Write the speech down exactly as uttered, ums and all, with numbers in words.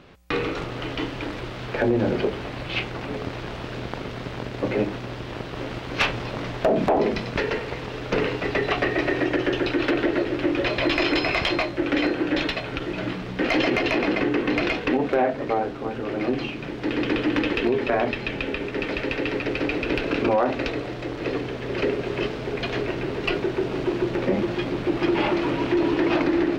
Come in a little. Okay. Move back about a quarter of an inch. Move back. More. Okay.